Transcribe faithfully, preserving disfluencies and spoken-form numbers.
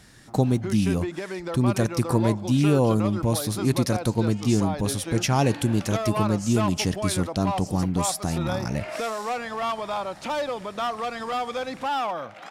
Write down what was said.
come Dio. Tu mi tratti come Dio in un posto, io ti tratto come Dio in un posto speciale, e tu mi tratti come Dio e mi cerchi soltanto quando stai male.